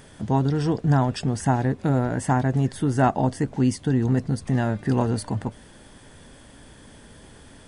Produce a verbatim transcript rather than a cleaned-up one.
Podržu, naučnu saradnicu za odsek u istoriji umetnosti na Filozofskom fakultetu.